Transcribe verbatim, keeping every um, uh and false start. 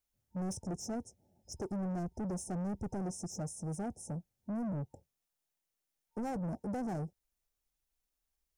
Но исключать, что именно оттуда со мной пытались сейчас связаться, не мог. «Ладно, давай».